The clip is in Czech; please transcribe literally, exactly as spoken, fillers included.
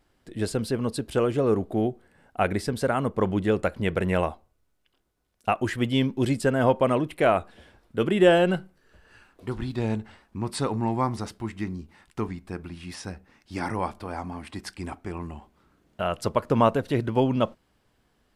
že jsem si v noci přeložil ruku a když jsem se ráno probudil, tak mě brněla. A už vidím uříceného pana Luďka. Dobrý den. Dobrý den, moc se omlouvám za zpoždění. To víte, blíží se jaro a to já mám vždycky napilno. A co pak to máte v těch dvou na...